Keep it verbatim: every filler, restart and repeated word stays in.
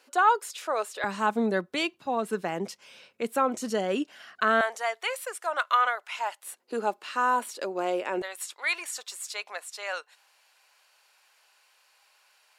Dogs Trust are having their Big Paws event. It's on today, and uh, this is going to honour pets who have passed away, and there's really such a stigma still